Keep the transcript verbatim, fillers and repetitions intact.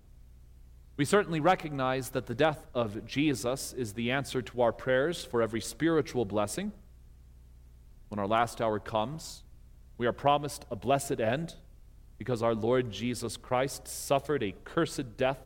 We certainly recognize that the death of Jesus is the answer to our prayers for every spiritual blessing. When our last hour comes, we are promised a blessed end because our Lord Jesus Christ suffered a cursed death